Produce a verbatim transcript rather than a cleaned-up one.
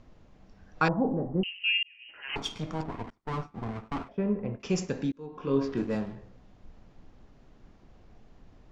I hope that this will teach people to expose their affection and kiss the people close to them.